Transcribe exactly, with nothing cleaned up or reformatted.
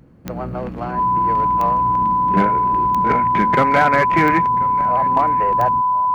Along those lines, do you recall? Uh, to come down there Tuesday? On Monday, that